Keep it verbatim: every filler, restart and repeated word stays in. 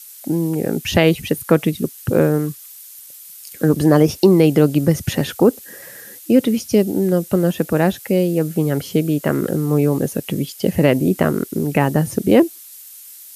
nie wiem, przejść, przeskoczyć lub, y, lub znaleźć innej drogi bez przeszkód. I oczywiście no, ponoszę porażkę i obwiniam siebie i tam mój umysł oczywiście, Freddy, tam gada sobie.